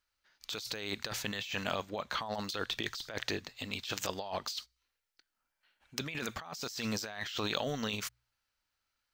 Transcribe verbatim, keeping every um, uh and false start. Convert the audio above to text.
just a definition of what columns are to be expected in each of the logs. The meat of the processing is actually only